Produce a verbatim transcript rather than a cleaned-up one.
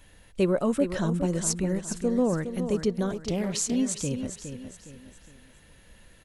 They were overcome by the Spirit of the Lord, and they did not dare seize David.